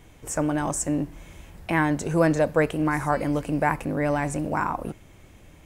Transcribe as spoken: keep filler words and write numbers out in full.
someone else and, and who ended up breaking my heart and looking back and realizing, wow.